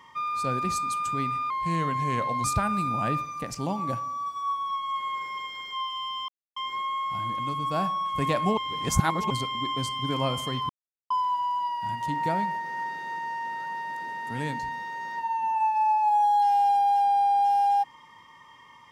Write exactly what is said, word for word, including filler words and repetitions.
So the distance between here and here on the standing wave gets longer. And another there. They get more. It's how much with a lower frequency. And keep going. Brilliant.